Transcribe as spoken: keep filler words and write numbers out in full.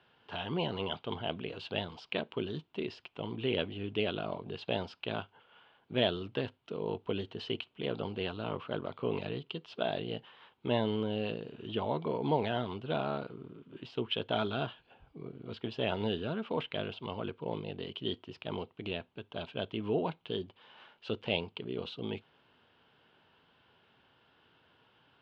Det här är meningen att de här blev svenska politiskt. De blev ju delar av det svenska väldet och på lite sikt blev de delar av själva kungariket Sverige. Men jag och många andra, i stort sett alla, vad ska vi säga, nyare forskare som har hållit på med det, är kritiska mot begreppet, därför att i vår tid så tänker vi oss så mycket